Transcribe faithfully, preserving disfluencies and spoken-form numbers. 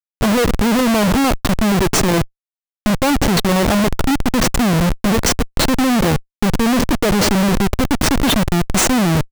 I hope with all my heart to find it so, and that is why I have come to this town and expect to linger until Mister Jefferson will be perfect sufficiently to see me.